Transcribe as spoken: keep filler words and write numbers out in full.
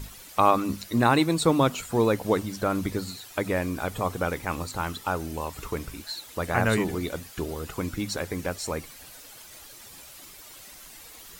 Um, not even so much for like what he's done, because again, I've talked about it countless times. I love Twin Peaks. Like I, I absolutely adore Twin Peaks. I think that's like